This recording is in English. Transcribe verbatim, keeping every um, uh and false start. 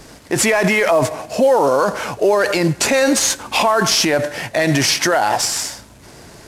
It's the idea of horror or intense hardship and distress.